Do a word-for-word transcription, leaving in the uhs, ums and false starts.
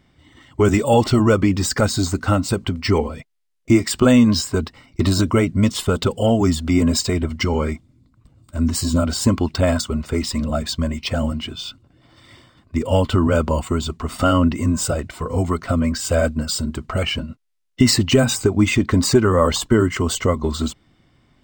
where the Alter Rebbe discusses the concept of joy. He explains that it is a great mitzvah to always be in a state of joy, and this is not a simple task when facing life's many challenges. The Alter Rebbe offers a profound insight for overcoming sadness and depression. He suggests that we should consider our spiritual struggles as